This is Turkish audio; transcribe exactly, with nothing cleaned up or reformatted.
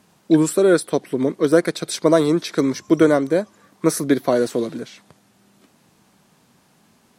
Uluslararası toplumun özellikle çatışmadan yeni çıkılmış bu dönemde nasıl bir faydası olabilir?